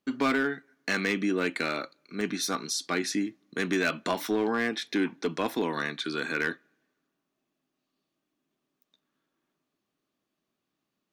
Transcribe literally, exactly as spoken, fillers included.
butter and maybe like a maybe something spicy. Maybe that Buffalo Ranch. Dude, the Buffalo Ranch is a hitter.